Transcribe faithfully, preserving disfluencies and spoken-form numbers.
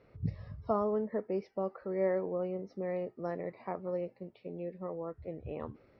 Following her baseball career, Williams married Leonard Haverly and continued her work in A M.